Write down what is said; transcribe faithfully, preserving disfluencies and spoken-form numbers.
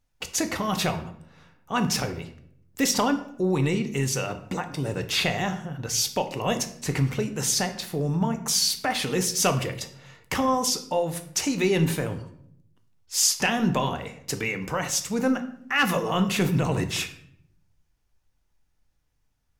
to Car Charm. I'm Tony. This time, all we need is a black leather chair and a spotlight to complete the set for Mike's specialist subject, cars of T V and film. Stand by to be impressed with an avalanche of knowledge.